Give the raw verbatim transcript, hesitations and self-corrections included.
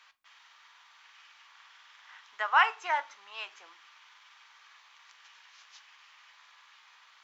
Давайте отметим.